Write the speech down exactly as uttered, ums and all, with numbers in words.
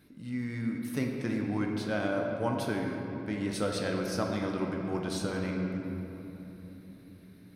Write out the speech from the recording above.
You think that he would uh, want to be associated with something a little bit more discerning